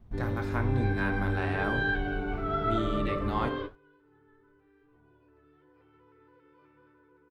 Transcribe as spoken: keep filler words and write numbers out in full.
กาลครั้งหนึ่งนานมาแล้วมีเด็กน้อย